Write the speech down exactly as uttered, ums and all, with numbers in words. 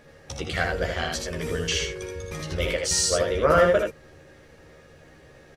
the Cat, the Hat, and the Grinch to make it slightly rhyme, but